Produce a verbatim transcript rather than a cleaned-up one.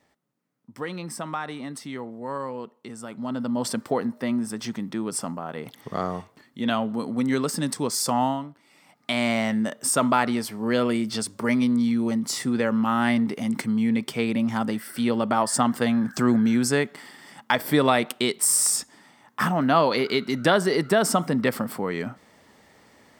bringing somebody into your world is like one of the most important things that you can do with somebody. Wow. You know, w- when you're listening to a song and somebody is really just bringing you into their mind and communicating how they feel about something through music, I feel like it's, I don't know, it, it, it does it does something different for you.